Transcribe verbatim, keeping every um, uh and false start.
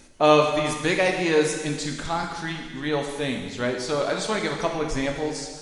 of these big ideas into concrete, real things, right? So I just want to give a couple examples